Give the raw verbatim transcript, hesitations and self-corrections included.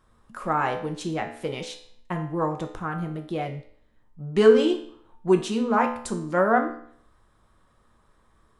he cried when she had finished, and whirled upon him again. "Billy, would you like to learn?"